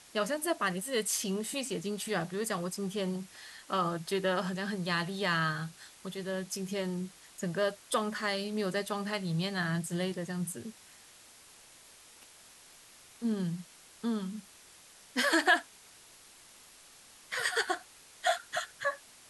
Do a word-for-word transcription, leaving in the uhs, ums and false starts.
你好像在把你自己的情绪写进去啊。比如讲，我今天呃觉得好像很压力啊，我觉得今天整个状态没有在状态里面啊之类的这样子。嗯嗯